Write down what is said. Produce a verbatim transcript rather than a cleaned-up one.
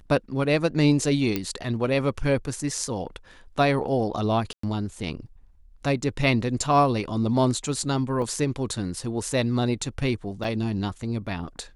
But whatever means are used and whatever purpose is sought, they are all alike in one thing. They depend entirely on the monstrous number of simpletons who will send money to people they know nothing about.